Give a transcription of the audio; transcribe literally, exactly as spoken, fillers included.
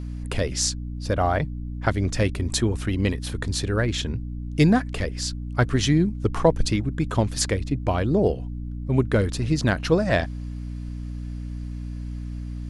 Case, said I, having taken two or three minutes for consideration. In that case, I presume the property would be confiscated by law and would go to his natural heir.